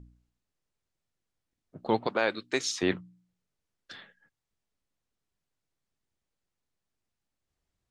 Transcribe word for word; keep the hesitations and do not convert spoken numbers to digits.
O Crocodile é do terceiro.